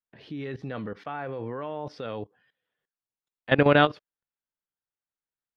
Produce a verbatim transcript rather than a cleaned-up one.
he is number five overall. So anyone else?